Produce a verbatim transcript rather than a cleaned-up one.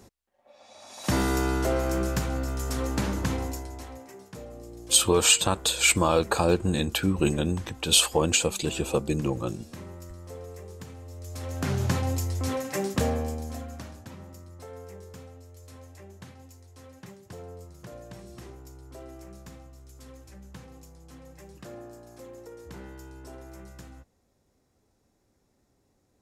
Zur Stadt Schmalkalden in Thüringen gibt es freundschaftliche Verbindungen.